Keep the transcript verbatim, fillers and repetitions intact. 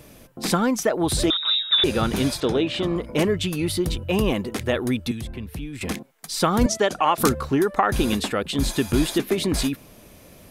Signs that will save on installation, energy usage, and that reduce confusion. Signs that offer clear parking instructions to boost efficiency.